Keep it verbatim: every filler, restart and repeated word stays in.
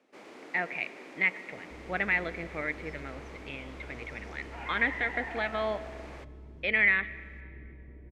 Okay, next one. What am I looking forward to the most in twenty twenty-one? On a surface level, internet.